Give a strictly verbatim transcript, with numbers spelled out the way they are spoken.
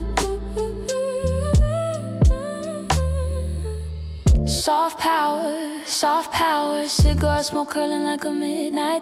Soft power, soft power, cigar smoke curling like a midnight